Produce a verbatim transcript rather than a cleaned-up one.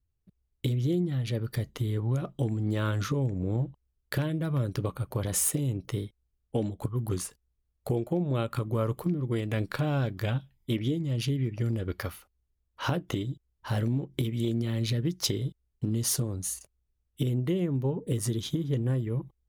ebyenyanja bikateebwa omu nyanja omwo kandi abantu bakakora sente omu kubiguza. Konka omu mwaka gwa rukumi rwenda nkaaga ebyenyanja ebyo byona bikafa. Hati harimu ebyenyanja bikye n'esonzi. Endembo eziri haihi nayo